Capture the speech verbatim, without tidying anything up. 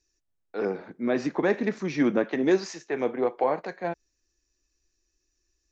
Uh, mas e como é que ele fugiu? Naquele mesmo sistema abriu a porta, cara?